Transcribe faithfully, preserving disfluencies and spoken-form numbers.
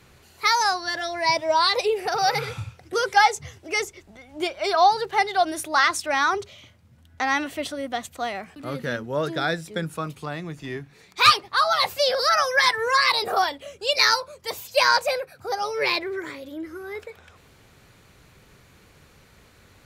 Hello, Little Red Riding Hood. Look, guys, because it all depended on this last round, and I'm officially the best player. Okay, well, guys, it's been fun playing with you. Hey, I want to see Little Red Riding Hood. You know, the skeleton Little Red Riding Hood.